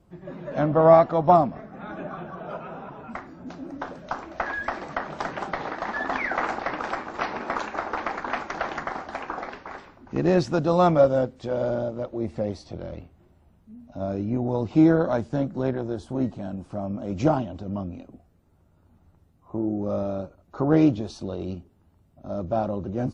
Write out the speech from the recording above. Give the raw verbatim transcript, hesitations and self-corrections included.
and Barack Obama. It is the dilemma that, uh, that we face today. Uh, you will hear, I think, later this weekend from a giant among you who uh, courageously uh, battled against